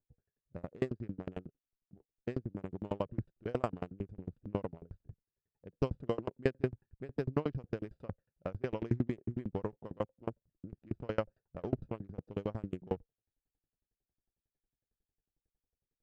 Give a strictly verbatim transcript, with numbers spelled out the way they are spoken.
tämä ensimmäinen, ensimmäinen, kun me ollaan pystytty elämään niin sanotusti normaalisti. Että tuossa kun mietin, mietin Noishotelissa, ää, siellä oli hyvin, hyvin porukkaa katsomassa kisoja, Uppsalan kisat oli vähän niin kuin